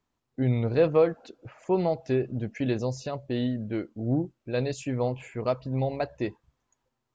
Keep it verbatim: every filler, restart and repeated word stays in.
Une révolte fomentée depuis les anciens pays de Wu l'année suivante fut rapidement matée.